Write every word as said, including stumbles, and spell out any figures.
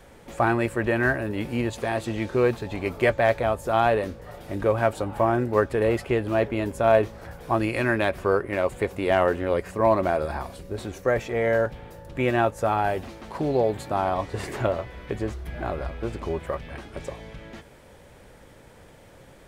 Finally for dinner, and you eat as fast as you could so that you could get back outside and, and go have some fun, where today's kids might be inside on the internet for, you know, fifty hours, and you're like throwing them out of the house. This is fresh air, being outside, cool old style. Just, uh, it just, I don't know, this is a cool truck, man, that's all.